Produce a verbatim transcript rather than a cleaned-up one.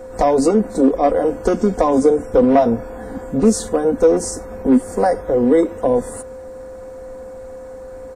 thousand to around thirty thousand per month. These rentals reflect a rate of